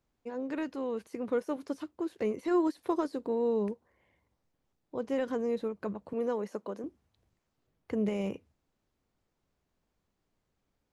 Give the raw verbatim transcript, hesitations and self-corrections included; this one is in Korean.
안 그래도 지금 벌써부터 찾고 싶, 아니, 세우고 싶어가지고 어디를 가는 게 좋을까 막 고민하고 있었거든? 근데